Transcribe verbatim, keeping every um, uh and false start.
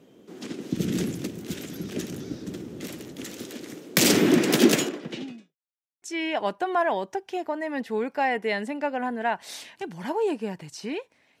어떤 말을 어떻게 꺼내면 좋을까에 대한 생각을 하느라 뭐라고 얘기해야 되지?